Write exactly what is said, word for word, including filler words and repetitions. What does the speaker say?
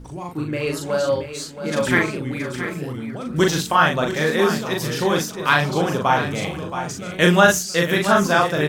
we may as well, you know, try to get weird with it. Which is fine. Like, it is, it's a choice. I'm going to buy the game. Unless, if it comes out that